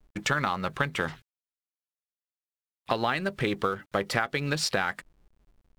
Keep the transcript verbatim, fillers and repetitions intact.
to turn on the printer. Align the paper by tapping the stack